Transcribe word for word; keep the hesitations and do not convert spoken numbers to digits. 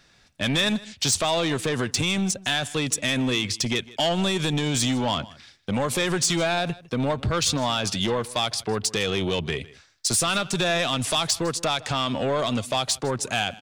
And then just follow your favorite teams, athletes, and leagues to get only the news you want. The more favorites you add, the more personalized your Fox Sports Daily will be. So sign up today on fox sports dot com or on the Fox Sports app